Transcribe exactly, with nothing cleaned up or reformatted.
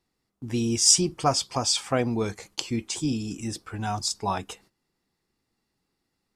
The C plus plus framework Qt is pronounced like